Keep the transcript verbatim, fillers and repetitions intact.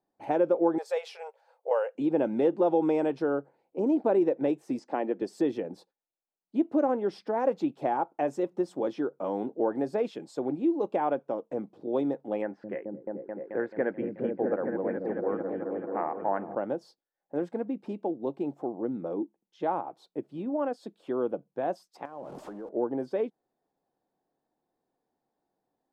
head of the organization or even a mid-level manager, anybody that makes these kind of decisions, you put on your strategy cap as if this was your own organization. So when you look out at the employment landscape, there's going to be people that are willing to work uh, on premise, and there's going to be people looking for remote jobs. If you want to secure the best talent for your organization,